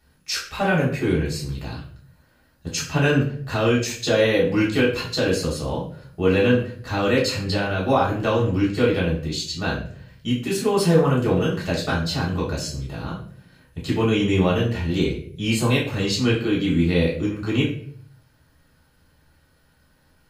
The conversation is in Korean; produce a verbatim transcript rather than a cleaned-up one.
추파라는 표현을 씁니다. 추파는 가을 추자에 물결 파자를 써서 원래는 가을의 잔잔하고 아름다운 물결이라는 뜻이지만 이 뜻으로 사용하는 경우는 그다지 많지 않은 것 같습니다. 기본 의미와는 달리 이성의 관심을 끌기 위해 은근히